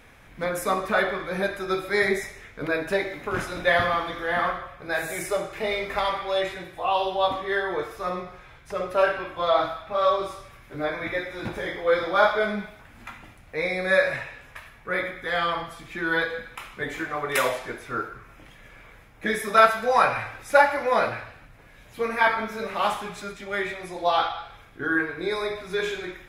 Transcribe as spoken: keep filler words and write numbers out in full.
then some type of a hit to the face, and then take the person down on the ground, and then do some pain compilation follow up here with some some type of uh, pose, and then we get to take away the weapon, aim it, break it down, secure it, make sure nobody else gets hurt. Okay, so that's one. Second one, this one happens in hostage situations a lot. You're in a kneeling position